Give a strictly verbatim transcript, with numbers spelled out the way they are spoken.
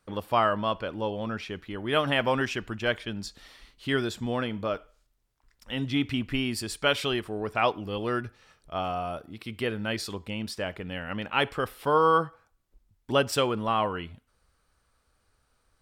able to fire them up at low ownership here. We don't have ownership projections here this morning, but in G P Ps, especially if we're without Lillard, uh, you could get a nice little game stack in there. I mean, I prefer Bledsoe and Lowry